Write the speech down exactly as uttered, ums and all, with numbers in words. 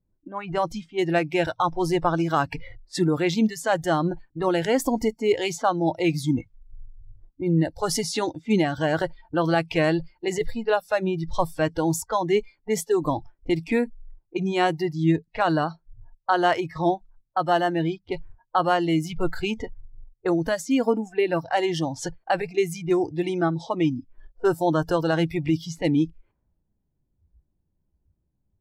non identifié de la guerre imposée par l'Irak sous le régime de Saddam, dont les restes ont été récemment exhumés. Une procession funéraire lors de laquelle les épris de la famille du prophète ont scandé des slogans tels que « Il n'y a de Dieu qu'Allah »,« Allah est grand »,« Abat l'Amérique »,« Abat les hypocrites » et ont ainsi renouvelé leur allégeance avec les idéaux de l'imam Khomeini, le fondateur de la République islamique,